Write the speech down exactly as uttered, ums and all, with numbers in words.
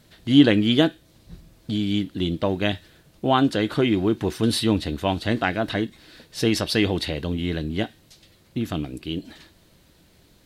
二零二一二年度嘅灣仔區議會撥款使用情況，請大家睇四十四號斜棟二零二一呢份文件。